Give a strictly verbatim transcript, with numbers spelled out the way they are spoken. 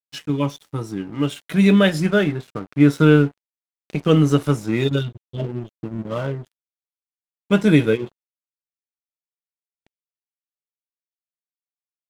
que eu gosto de fazer, mas queria mais ideias, pá. Queria saber o que é que tu andas a fazer, jogos, tudo mais, para ter ideias.